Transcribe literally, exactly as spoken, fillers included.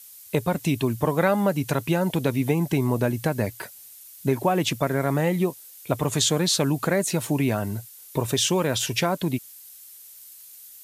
è partito il programma di trapianto da vivente in modalità D E C, del quale ci parlerà meglio la professoressa Lucrezia Furian, professore associato di